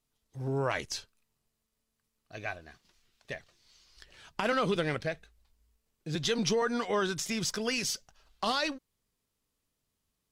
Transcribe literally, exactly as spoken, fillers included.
Right. I got it now. There. I don't know who they're going to pick. Is it Jim Jordan or is it Steve Scalise? I